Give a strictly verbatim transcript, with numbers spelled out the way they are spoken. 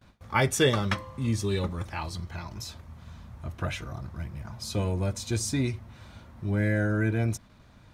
I'd say I'm easily over a thousand pounds of pressure on it right now. So let's just see where it ends.